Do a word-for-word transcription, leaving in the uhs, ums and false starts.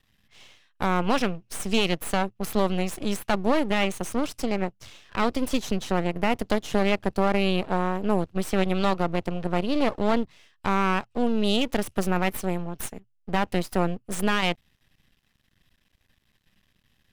А, можем свериться, условно, и с, и с тобой, да, и со слушателями. Аутентичный человек, да, это тот человек, который, а, ну, вот мы сегодня много об этом говорили, он а, умеет распознавать свои эмоции, да, то есть он знает,